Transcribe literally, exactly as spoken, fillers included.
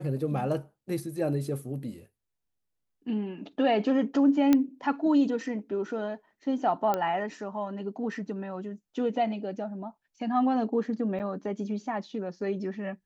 可能就埋了类似这样的一些伏笔。嗯，对，就是中间他故意就是，比如说申小豹来的时候，那个故事就没有，就就是在那个叫什么钱塘关的故事就没有再继续下去了，所以就是